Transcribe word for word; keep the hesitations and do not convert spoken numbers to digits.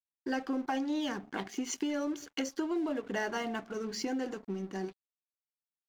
La compañía Praxis Films estuvo involucrada en la producción del documental.